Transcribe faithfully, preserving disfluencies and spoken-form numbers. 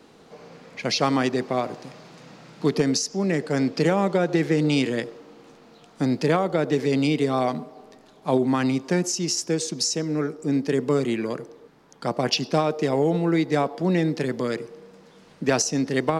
Și așa mai departe. Putem spune că întreaga devenire, întreaga devenire a, a umanității stă sub semnul întrebărilor. Capacitatea omului de a pune întrebări, de a se întreba